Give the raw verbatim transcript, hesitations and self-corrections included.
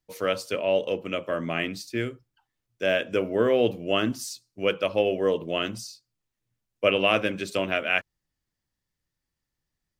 for us to all open up our minds to, that the world wants what the whole world wants, but a lot of them just don't have access